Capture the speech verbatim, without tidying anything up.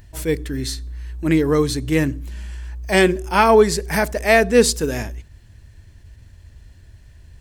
victories when he arose again. And I always have to add this to that.